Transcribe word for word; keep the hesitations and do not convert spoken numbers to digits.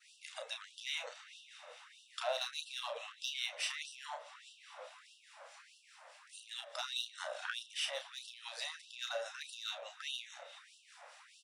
في هذا المقيم. قال ذكر ابن القيم شيخه قال الشيخ بكر وزيد قال ذكر ابن القيم